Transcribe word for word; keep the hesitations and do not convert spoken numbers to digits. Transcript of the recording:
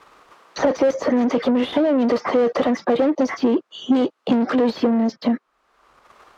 Соответственно, таким решениям недостает транспарентности и инклюзивности.